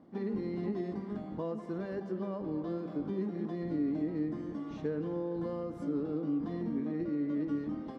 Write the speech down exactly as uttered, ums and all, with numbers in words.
Hasret kaldık diri, şen olasın diri.